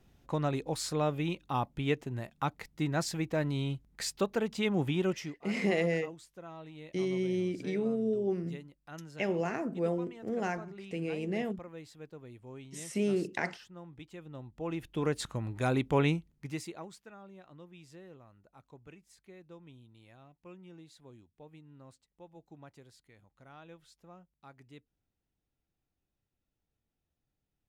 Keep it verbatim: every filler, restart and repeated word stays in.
konali oslavy a pietné akty na svitaní k stotretiemu výročiu Austrálie a Nového Zélandu. Deň Anzac. É o lago, é um, um lago que tem aí, né? Sim, aqui. Na bitevnom poli v tureckom Gallipoli, kde si Austrália a Nový Zéland ako britské domínia plnili svoju povinnosť po boku materského kráľovstva a kde